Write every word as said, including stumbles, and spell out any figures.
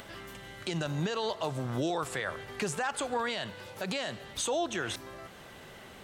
in the middle of warfare, because that's what we're in. Again, soldiers,